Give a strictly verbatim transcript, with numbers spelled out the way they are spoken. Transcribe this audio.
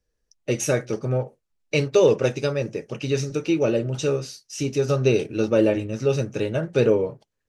Exacto, como en todo prácticamente, porque yo siento que igual hay muchos sitios donde los bailarines los entrenan, pero